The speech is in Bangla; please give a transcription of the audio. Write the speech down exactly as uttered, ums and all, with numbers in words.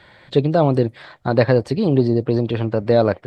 এটা কিন্তু আমাদের আহ, দেখা যাচ্ছে কি ইংরেজিতে প্রেজেন্টেশনটা দেওয়া লাগবে।